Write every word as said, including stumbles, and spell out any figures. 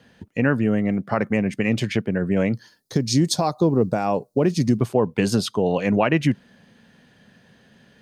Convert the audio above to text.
interviewing and product management, internship interviewing. Could you talk a little bit about what did you do before business school and why did you